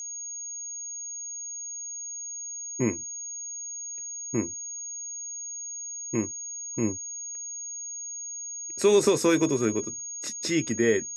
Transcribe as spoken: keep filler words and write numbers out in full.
うん。うん。うん。うん。そうそう、そういうこと、そういうこと。ち、地域で